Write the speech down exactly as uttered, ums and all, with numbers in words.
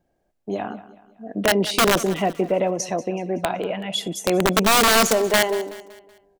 Yeah. Then she wasn't happy that I was helping everybody and I should stay with the beginners. And then